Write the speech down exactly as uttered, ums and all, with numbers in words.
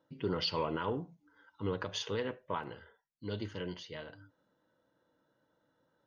D'una sola nau, amb la capçalera plana, no diferenciada.